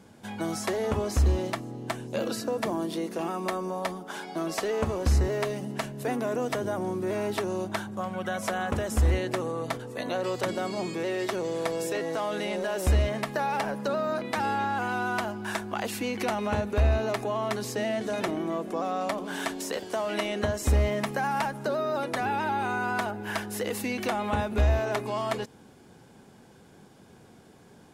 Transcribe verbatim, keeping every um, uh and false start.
Não sei você, eu sou bom de cama, amor. Não sei você, vem garota, dá-me um beijo. Vamos dançar até cedo, vem garota, dá-me um beijo. Cê tão linda sentadona, mas fica mais bela quando senta no meu pau. Cê tão linda sentadona, cê fica mais bela quando